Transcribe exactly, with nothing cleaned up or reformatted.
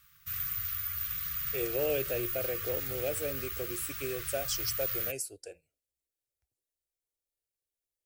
Hego eta iparreko mugaz gaindiko bizikidetza sustatu nahi zuten.